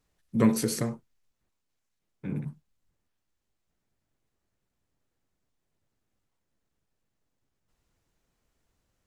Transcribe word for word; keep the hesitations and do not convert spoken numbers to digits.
Donc, c'est ça. Mm.